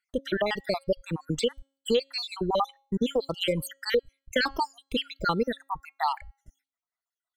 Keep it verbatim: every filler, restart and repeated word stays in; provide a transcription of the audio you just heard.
தொள்ளாயிரத்தி அறுபத்தி ஒன்று ஏ நியூ ஆர்லியன்ஸுக்கு திமுகவில் அனுப்பப்பட்டார்.